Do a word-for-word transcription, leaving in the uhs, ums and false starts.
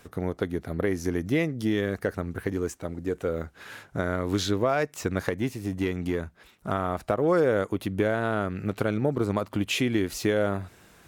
Только мы в итоге там рейзили деньги, как нам приходилось там где-то э, выживать, находить эти деньги. А второе, у тебя натуральным образом отключили все